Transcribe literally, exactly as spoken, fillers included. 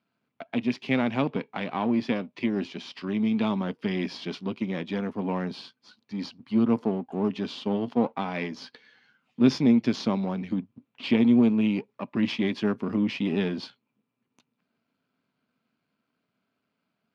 I just cannot help it. I always have tears just streaming down my face, just looking at Jennifer Lawrence, these beautiful, gorgeous, soulful eyes, listening to someone who genuinely appreciates her for who she is.